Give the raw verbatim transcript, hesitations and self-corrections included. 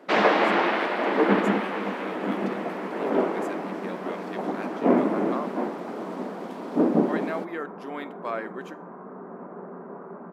All right, now we are joined by Richard.